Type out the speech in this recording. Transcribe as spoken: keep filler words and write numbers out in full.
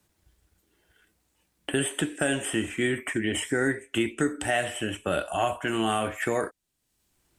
This defense is used to discourage deeper passes but often allows short